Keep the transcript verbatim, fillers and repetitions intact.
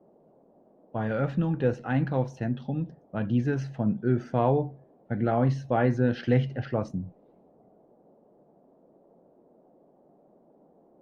Bei Eröffnung des Einkaufszentrums war dieses von ÖV vergleichsweise schlecht erschlossen.